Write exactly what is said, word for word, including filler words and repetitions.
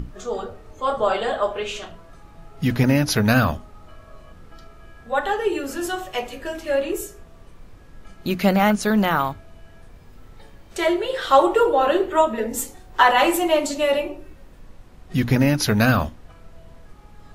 role for boiler operation? You can answer now. What are the uses of ethical theories? You can answer now. Tell me, how do moral problems arise in engineering? You can answer now.